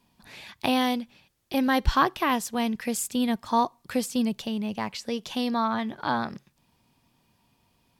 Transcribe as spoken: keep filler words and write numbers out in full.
And in my podcast, when Christina call, Christina Koenig actually came on, um,